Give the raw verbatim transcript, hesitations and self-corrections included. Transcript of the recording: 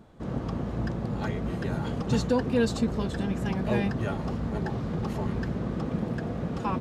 I, yeah. Just don't get us too close to anything, okay? Oh, yeah. I'm fine.